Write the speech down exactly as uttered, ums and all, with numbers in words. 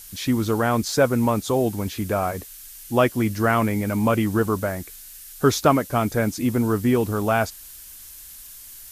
She was around seven months old when she died, likely drowning in a muddy riverbank. Her stomach contents even revealed her last